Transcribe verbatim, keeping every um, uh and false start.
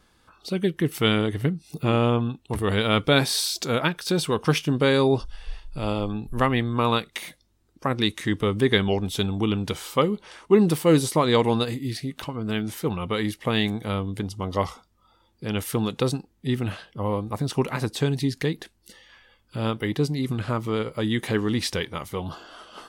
So good, good for, good for him. Um, what have we got here? Uh, best uh, actors were Christian Bale, um, Rami Malek, Bradley Cooper, Viggo Mortensen, and Willem Dafoe. Willem Dafoe is a slightly odd one. That he, he can't remember the name of the film now, but he's playing um, Vincent van Gogh in a film that doesn't even. Um, I think it's called At Eternity's Gate, uh, but he doesn't even have a, a U K release date. That film.